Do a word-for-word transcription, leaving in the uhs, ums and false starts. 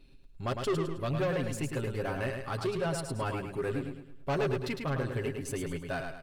மற்றொரு வங்காள இசைக்கலைஞரான அஜய் தாஸ் குமாரின் குரலில் பல வெற்றி பாடல்களை இசையமைத்தார்.